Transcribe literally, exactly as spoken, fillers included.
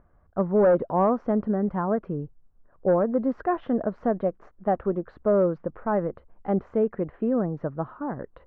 Avoid all sentimentality, or the discussion of subjects that would expose the private and sacred feelings of the heart.